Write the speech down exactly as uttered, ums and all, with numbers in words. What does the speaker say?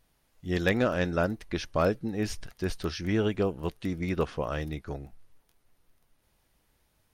Je länger ein Land gespalten ist, desto schwieriger wird die Wiedervereinigung.